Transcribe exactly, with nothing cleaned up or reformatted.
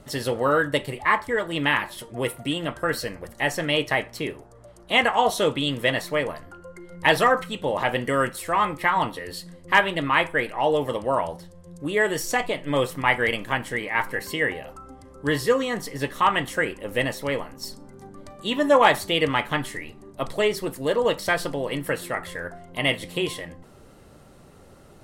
This is a word that could accurately match with being a person with S M A type two, and also being Venezuelan. As our people have endured strong challenges, having to migrate all over the world, we are the second most migrating country after Syria. Resilience is a common trait of Venezuelans. Even though I've stayed in my country, a place with little accessible infrastructure and education,